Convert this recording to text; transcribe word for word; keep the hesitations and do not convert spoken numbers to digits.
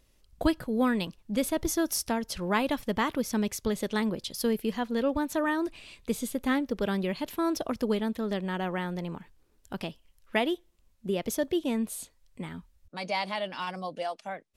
Quick warning, this episode starts right off the bat with some explicit language, so if you have little ones around, this is the time to put on your headphones or to wait until they're not around anymore. Okay, ready? The episode begins now. My dad had an automobile part